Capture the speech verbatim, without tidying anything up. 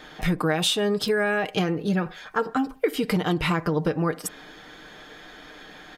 progression, Kira. And, you know, I, I wonder if you can unpack a little bit more.